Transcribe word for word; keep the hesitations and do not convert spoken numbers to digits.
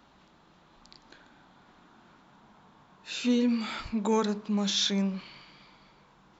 фильм город машин